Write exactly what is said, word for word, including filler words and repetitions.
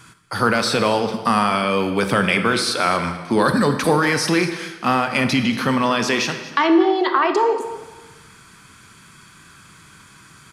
hurt us at all uh, with our neighbors um, who are notoriously uh, anti-decriminalization? I mean, I don't